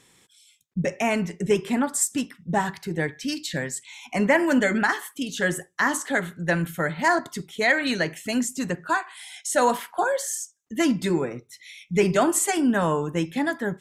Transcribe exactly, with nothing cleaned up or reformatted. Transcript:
and they cannot speak back to their teachers. And then when their math teachers ask her them for help to carry like things to the car, so of course they do it. They don't say no. They cannot